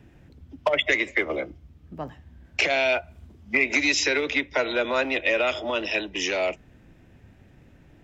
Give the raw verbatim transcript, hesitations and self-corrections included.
باش تاكد في بلن بله ك بيجري سروكي برلماني عراق من هالبجار